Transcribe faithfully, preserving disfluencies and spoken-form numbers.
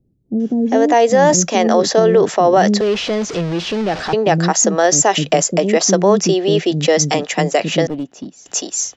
Advertisers can also look forward to innovations in reaching their, their customers, such as addressable T V features and transaction abilities.